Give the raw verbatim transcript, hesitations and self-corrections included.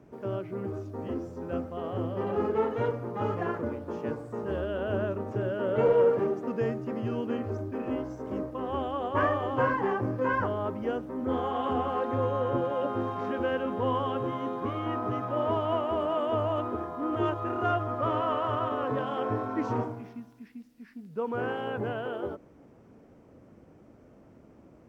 Кажуть, після кличе серце студентів юних стрийський парк. Там я знаю, живе любові бідний Бог. На трамваях спіши, спіши, спіши, спіши до мене.